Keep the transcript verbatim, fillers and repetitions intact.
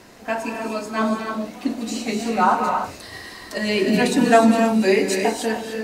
Wakacje, którą znam kilkudziesięciu lat i wreszcie udało mi się być. Także